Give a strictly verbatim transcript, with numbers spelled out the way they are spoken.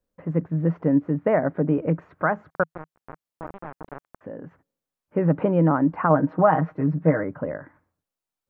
His existence is there for the express purposes. His opinion on Talents West is very clear.